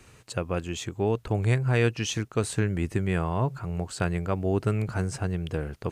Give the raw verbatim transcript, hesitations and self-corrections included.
잡아주시고 동행하여 주실 것을 믿으며 강 목사님과 모든 간사님들 또